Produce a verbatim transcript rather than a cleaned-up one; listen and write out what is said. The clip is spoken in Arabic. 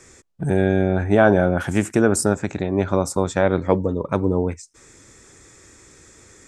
آه يعني على خفيف كده، بس انا فاكر يعني خلاص هو شاعر الحب أبو نواس.